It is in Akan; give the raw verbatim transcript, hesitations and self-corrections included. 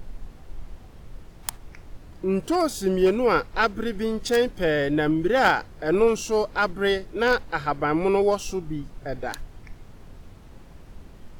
Ntoos mienu a abre bi nkyɛn pɛɛ na mmire a ɛno nso abre na ahabanmono wɔ so bi ɛda.